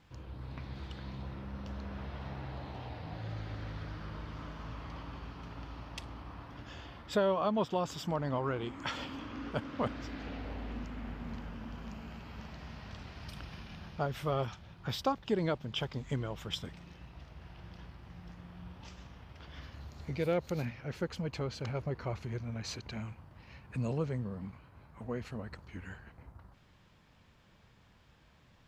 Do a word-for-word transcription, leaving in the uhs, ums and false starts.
So I almost lost this morning already. I've uh, I stopped getting up and checking email first thing. I get up and I, I fix my toast, I have my coffee, and then I sit down in the living room away from my computer.